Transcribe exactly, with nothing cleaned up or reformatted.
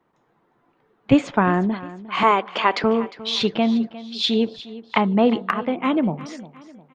This farm had cattle, chicken, sheep, and maybe other animals.